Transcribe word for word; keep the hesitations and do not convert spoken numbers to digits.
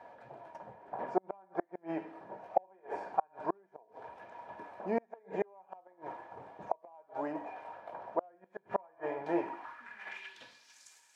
Sometimes it can be obvious and brutal. You think you are having a bad week? Well, you should try being me.